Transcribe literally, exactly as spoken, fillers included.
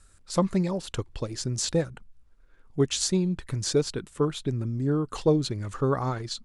Something else took place instead, which seemed to consist at first in the mere closing of her eyes.